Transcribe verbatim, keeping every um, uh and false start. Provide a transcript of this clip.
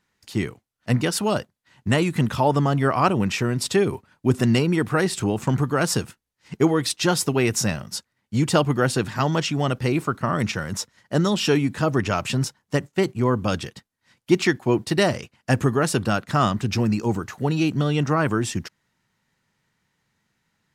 Q. And guess what? Now you can call them on your auto insurance too with the Name Your Price tool from Progressive. It works just the way it sounds. You tell Progressive how much you want to pay for car insurance, and they'll show you coverage options that fit your budget. Get your quote today at Progressive dot com to join the over twenty-eight million drivers who...